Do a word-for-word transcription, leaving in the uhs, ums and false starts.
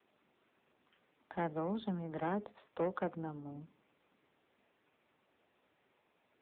Продолжим играть в сто к одному.